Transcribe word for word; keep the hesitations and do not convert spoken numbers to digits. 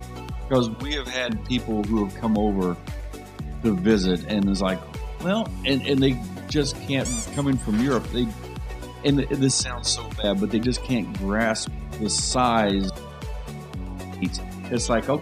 Because we have had people who have come over to visit and is like, well, and, and they just can't, coming from Europe, they, and this sounds so bad, but they just can't grasp the size. It's like, okay.